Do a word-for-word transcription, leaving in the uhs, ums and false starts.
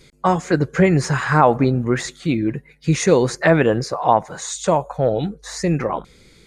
After the prince has been rescued, he shows evidence of Stockholm Syndrome.